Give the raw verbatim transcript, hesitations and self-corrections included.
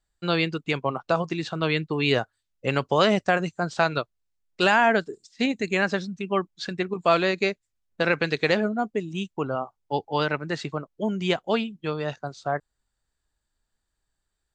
utilizando bien tu tiempo, no estás utilizando bien tu vida, eh, no podés estar descansando. Claro, te- sí, te quieren hacer sentir, cul- sentir culpable de que de repente querés ver una película o, o de repente decís, bueno, un día, hoy yo voy a descansar